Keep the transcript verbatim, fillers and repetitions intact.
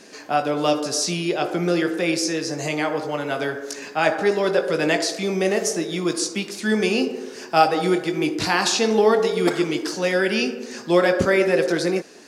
Uh, they'll love to see uh, familiar faces and hang out with one another. I pray, Lord, that for the next few minutes that you would speak through me, uh, that you would give me passion, Lord, that you would give me clarity. Lord, I pray that if there's any